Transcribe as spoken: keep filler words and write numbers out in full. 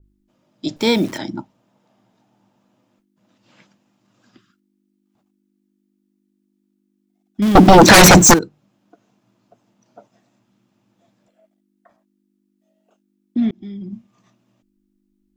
いて、みたいな。うん、もう大切。うんうん。